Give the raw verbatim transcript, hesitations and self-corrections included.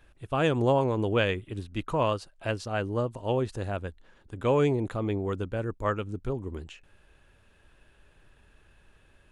If I am long on the way, it is because, as I love always to have it, the going and coming were the better part of the pilgrimage.